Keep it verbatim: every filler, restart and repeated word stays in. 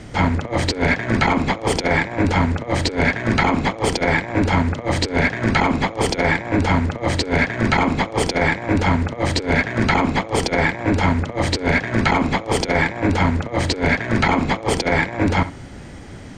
pump off the hand, pump off the hand, pump off the hand, pump off the hand, pump off the hand, pump off the hand, pump off the hand, pump off the hand, pump off the hand, pump off the hand, pump off the hand, pump off the hand, pump off the hand, pump off the hand, pump.